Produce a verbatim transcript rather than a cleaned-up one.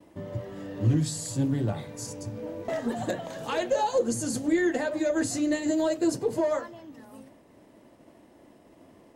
Loose and relaxed. I know, this is weird. Have you ever seen anything like this before?